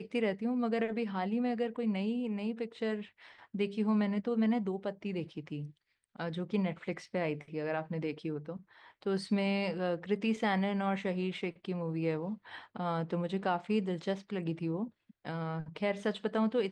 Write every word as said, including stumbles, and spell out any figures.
देखती रहती हूँ, मगर अभी हाल ही में अगर कोई नई नई पिक्चर देखी हो मैंने, तो मैंने दो पत्ती देखी थी, अ, जो कि नेटफ्लिक्स पे आई थी, अगर आपने देखी हो तो। तो उसमें अ, कृति सैनन और शहीर शेख की मूवी है वो। अ, तो मुझे काफ़ी दिलचस्प लगी थी वो। अ, खैर सच बताऊं तो